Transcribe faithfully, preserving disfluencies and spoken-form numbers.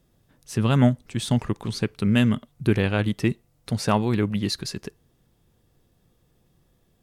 C'est vraiment, tu sens que le concept même de la réalité, ton cerveau il a oublié ce que c'était.